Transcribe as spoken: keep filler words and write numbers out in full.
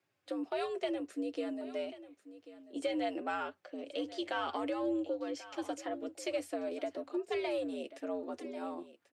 좀 허용되는 분위기였는데 이제는 막 그 애기가 어려운 곡을 시켜서 잘 못 치겠어요 이래도 컴플레인이 들어오거든요.